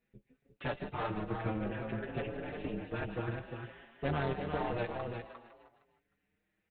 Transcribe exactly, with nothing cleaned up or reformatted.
tested positive for COVID after getting vaccines. That's uh, then I saw that